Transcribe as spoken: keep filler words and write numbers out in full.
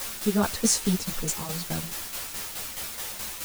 He got to his feet and put his arms around me.